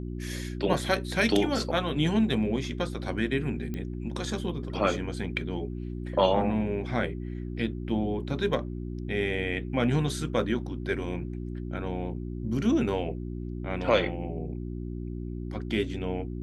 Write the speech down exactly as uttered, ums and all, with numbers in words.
まあ、どうさい最近は、どうですか？あの、日本でも美味しいパスタ食べれるんでね、昔はそうだったかもはい。しれませんけど、あああ、の、はい。えっと、例えば、えーまあ、日本のスーパーでよく売ってる、あの、ブルーの、あはい。の、パッケージの